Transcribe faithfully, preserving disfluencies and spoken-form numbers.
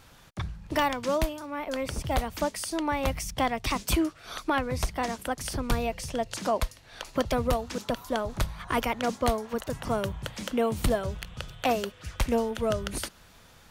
Got a rollie on my wrist, got a flex on my ex, got a tattoo on my wrist, got a flex on my ex. Let's go with the roll, with the flow. I got no bow with the clo, no flow, A, no rose.